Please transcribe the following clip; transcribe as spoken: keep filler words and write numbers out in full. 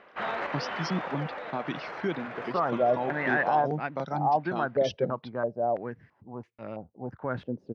Aus diesem Grund habe ich für den Bericht Sorry, von guys. Frau I mean, I, I, I, I'll do my best to help you guys out with with uh, with questions to